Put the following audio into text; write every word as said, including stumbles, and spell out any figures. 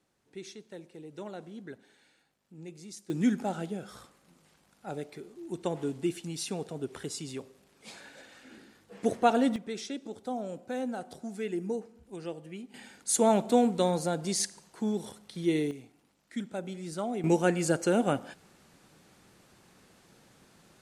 péché telle qu'elle est dans la Bible n'existe nulle part ailleurs, avec autant de définitions, autant de précisions. Pour parler du péché, pourtant, on peine à trouver les mots aujourd'hui. Soit on tombe dans un discours qui est culpabilisant et moralisateur,